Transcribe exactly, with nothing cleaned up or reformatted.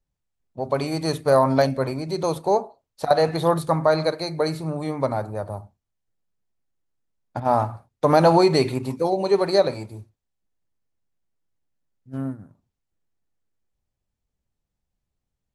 वो पड़ी हुई थी इस पे, ऑनलाइन पड़ी हुई थी, तो उसको सारे एपिसोड्स कंपाइल करके एक बड़ी सी मूवी में बना दिया था। हाँ, तो मैंने वही देखी थी, तो वो मुझे बढ़िया लगी थी। हम्म।